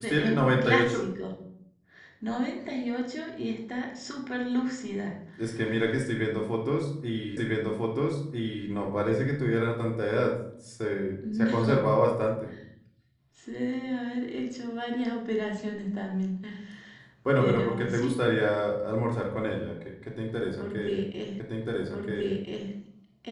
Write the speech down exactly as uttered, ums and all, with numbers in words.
Estoy en el Es un noventa y ocho. clásico. noventa y ocho y está súper lúcida. Es que mira que estoy viendo fotos y no parece que tuviera tanta edad. Se, se ha No, conservado bastante. se debe haber hecho varias operaciones también. Bueno, pero ¿por qué Pero te sí, gustaría almorzar con ella? ¿Qué, qué te interesa porque que, es, qué te interesa porque que, es,